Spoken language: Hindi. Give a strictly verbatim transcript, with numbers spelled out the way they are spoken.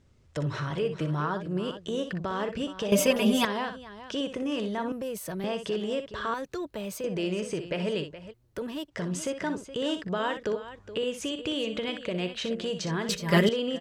तुम्हारे दिमाग में एक बार भी कैसे नहीं आया कि इतने लंबे समय के लिए फालतू पैसे देने से पहले तुम्हें कम से कम एक बार तो ए सी टी इंटरनेट कनेक्शन की जांच कर लेनी